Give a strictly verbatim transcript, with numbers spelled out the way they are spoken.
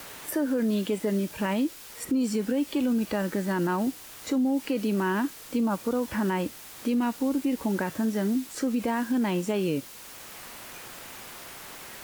सोहोरनि गेजेरनिफ्राय स्निजिब्रै किल'मिटार गोजानाव चुमौ केडिमा डिमापुराव थानाय डिमापुर बिरखं गाथोनजों सुबिदा होनाय जायो।